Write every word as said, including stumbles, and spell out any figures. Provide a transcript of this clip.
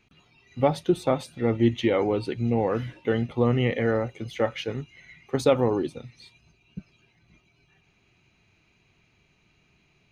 Vastusastra Vidya was ignored during Colonial-era construction for several reasons.